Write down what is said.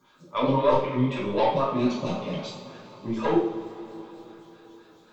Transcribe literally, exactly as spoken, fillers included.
I want to welcome you to the Walk Like Man's podcast. We hope